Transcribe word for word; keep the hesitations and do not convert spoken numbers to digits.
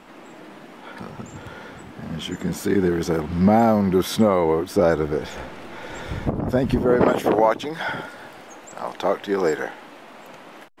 As you can see, there is a mound of snow outside of it. Thank you very much for watching. I'll talk to you later.